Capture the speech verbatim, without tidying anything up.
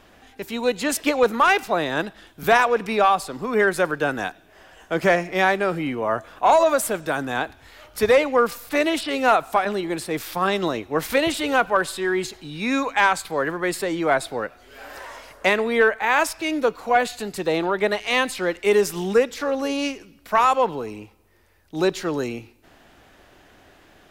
If you would just get with my plan, that would be awesome. Who here has ever done that? Okay, yeah, I know who you are. All of us have done that. Today we're finishing up, finally, you're going to say finally, we're finishing up our series, You Asked For It. Everybody say You Asked For It. And we are asking the question today, and we're going to answer it. It is literally, probably, literally